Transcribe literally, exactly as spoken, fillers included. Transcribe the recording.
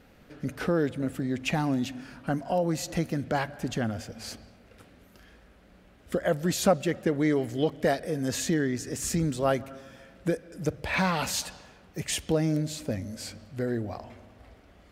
encouragement, for your challenge, I'm always taken back to Genesis. For every subject that we have looked at in this series, it seems like the, the past explains things very well.